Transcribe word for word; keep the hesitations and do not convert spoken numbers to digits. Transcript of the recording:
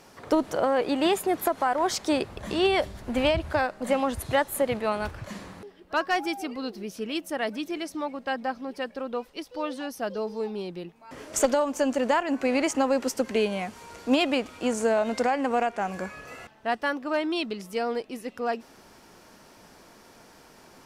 Тут э, и лестница, порожки, и дверька, где может спрятаться ребенок. Пока дети будут веселиться, родители смогут отдохнуть от трудов, используя садовую мебель. В садовом центре Дарвин появились новые поступления. Мебель из натурального ротанга. Ротанговая мебель сделана из экологических